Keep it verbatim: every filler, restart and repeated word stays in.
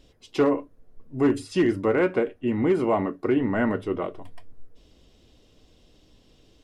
що ви всіх зберете і ми з вами приймемо цю дату.